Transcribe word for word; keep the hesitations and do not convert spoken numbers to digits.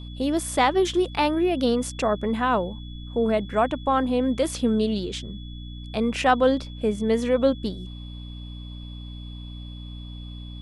He was savagely angry against Torpenhow, who had brought upon him this humiliation, and troubled his miserable peace.